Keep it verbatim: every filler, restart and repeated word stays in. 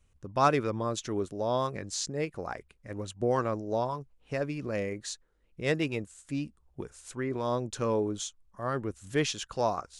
The body of the monster was long and snake-like and was borne on long, heavy legs, ending in feet with three long toes, armed with vicious claws.